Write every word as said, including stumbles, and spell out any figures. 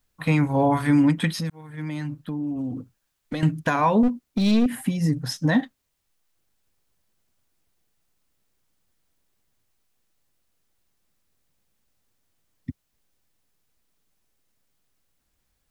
que envolve muito desenvolvimento mental e físico, né?